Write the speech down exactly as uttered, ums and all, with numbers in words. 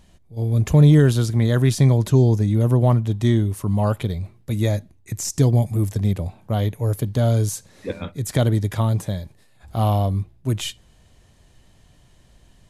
Well, in twenty years, there's going to be every single tool that you ever wanted to do for marketing, but yet it still won't move the needle, right? Or if it does, yeah. it's got to be the content, um, which